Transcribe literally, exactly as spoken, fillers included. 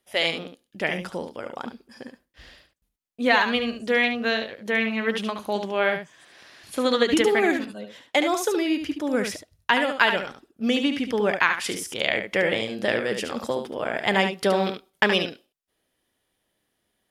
thing during Cold War One. yeah, yeah, I mean during the during the original Cold War, it's a little bit people different. Were, like, and also maybe people were. I don't. I don't know. Maybe people were actually scared during the original Cold War, and I don't. I mean,